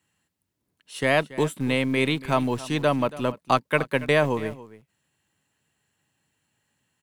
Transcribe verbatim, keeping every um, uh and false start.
ਸ਼ੈਦ ਉਸ ਨੇ ਮੇਰੀ ਖਾਮੋਸ਼ੀ ਦਾ ਮਤਲਬ ਆਕੜ ਕੱਢਿਆ ਹੋਵੇ.